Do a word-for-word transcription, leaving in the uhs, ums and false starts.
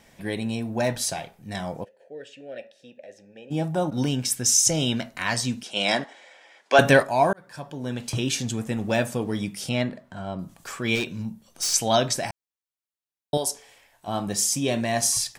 creating a website. Now, of course, you want to keep as many of the links the same as you can, but there are a couple limitations within Webflow where you can um, create slugs that have um, the C M S